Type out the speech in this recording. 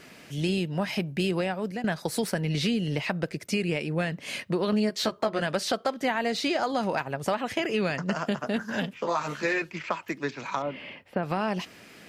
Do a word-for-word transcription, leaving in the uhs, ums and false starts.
لمحبي ويعود لنا خصوصا الجيل اللي حبك كتير يا إيوان بأغنية شطبنا، بس شطبتي على شيء الله أعلم. صباح الخير إيوان. صباح الخير، كيف صحتك؟ ماشي الحال؟ صباح